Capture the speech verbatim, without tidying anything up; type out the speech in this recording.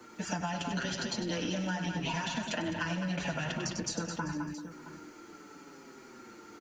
Die Verwaltung richtet in der ehemaligen Herrschaft einen eigenen Verwaltungsbezirk ein.